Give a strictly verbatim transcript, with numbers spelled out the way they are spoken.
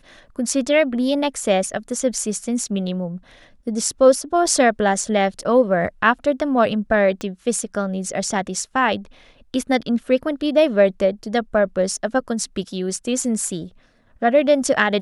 considerably in excess of the subsistence minimum. The disposable surplus left over after the more imperative physical needs are satisfied is not infrequently diverted to the purpose of a conspicuous decency, rather than to added